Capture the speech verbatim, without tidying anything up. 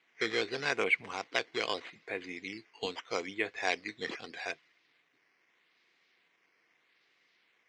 اجازه نداشت محبت یا آسیب‌پذیری، کنجکاوی یا تردید نشان دهد.